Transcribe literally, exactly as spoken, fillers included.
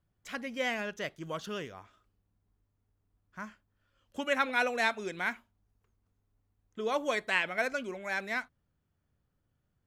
ท่านจะแย่งจะแจกกิฟต์วอเชอร์อีกเหรอฮะคุณไปทำงานโรงแรมอื่นไหมหรือว่าห่วยแตกมันก็ได้ต้องอยู่โรงแรมเนี้ย